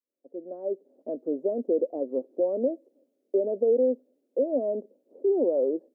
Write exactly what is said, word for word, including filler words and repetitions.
recognized and presented as reformists, innovators, and heroes